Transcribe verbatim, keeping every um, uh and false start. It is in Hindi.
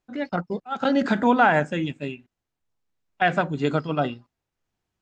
क्या खटो हाँ, नहीं खटोला है, सही है सही है। ऐसा कुछ है, खटोला ही है।